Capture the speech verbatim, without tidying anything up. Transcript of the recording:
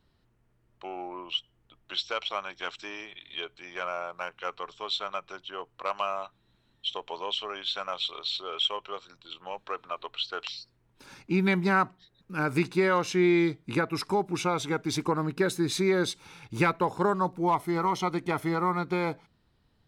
που πιστέψανε και αυτοί, γιατί για να, να κατορθώσει ένα τέτοιο πράγμα στο ποδόσφαιρο ή σε, ένα, σε, σε όποιο αθλητισμό πρέπει να το πιστέψει. Είναι μια δικαίωση για τους κόπους σας, για τις οικονομικές θυσίες, για το χρόνο που αφιερώσατε και αφιερώνετε